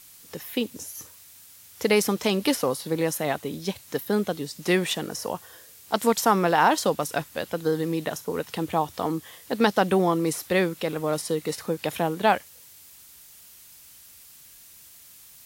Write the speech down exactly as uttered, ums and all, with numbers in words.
det finns. Till dig som tänker så så vill jag säga att det är jättefint att just du känner så. Att vårt samhälle är så pass öppet att vi vid middagsbordet kan prata om ett metadonmissbruk eller våra psykiskt sjuka föräldrar.